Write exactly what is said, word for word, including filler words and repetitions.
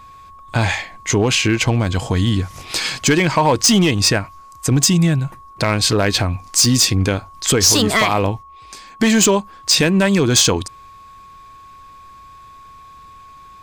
哎，着实充满着回忆啊！决定好好纪念一下。怎么纪念呢？当然是来场激情的最后一发喽！必须说，前男友的手